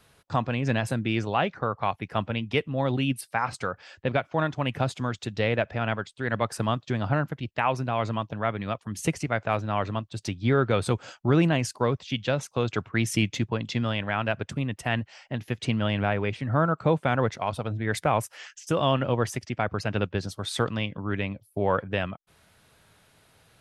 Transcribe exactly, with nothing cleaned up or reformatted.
companies and S M Bs like Her Coffee Company get more leads faster. They've got four hundred twenty customers today that pay on average three hundred bucks a month, doing one hundred fifty thousand dollars a month in revenue, up from sixty-five thousand dollars a month just a year ago. So really nice growth. She just closed her pre-seed two point two million round at between a ten and fifteen million valuation. Her and her co-founder, which also happens to be her spouse, still own over sixty-five percent of the business. We're certainly rooting for them.